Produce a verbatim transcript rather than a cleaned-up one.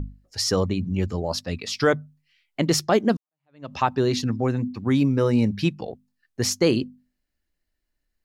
facility near the Las Vegas Strip. And despite Nevada having a population of more than three million people, the state